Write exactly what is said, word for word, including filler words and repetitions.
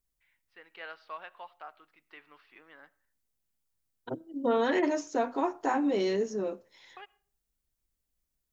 Sendo que era só recortar tudo que teve no filme, né? Não, era só cortar mesmo.